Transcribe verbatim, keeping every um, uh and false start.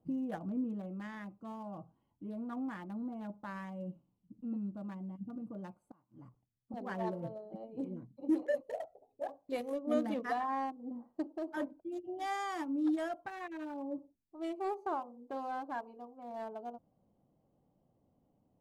พี่อ่ะไม่มีอะไรมากก็เลี้ยงน้องหมาน้องแมวไปอืมประมาณนั้นเขาเป็นคนรักสัตว์แหละทุเหมือนกวันเลยกันเลย เป็นหลัก เลี้ยงลูกๆอยู่เป็นไรคะบ้าน เอาจริงอ่ะมีเยอะเปล่ามีแค่สองตัวค่ะมีน้องแมวแล้วก็น้อง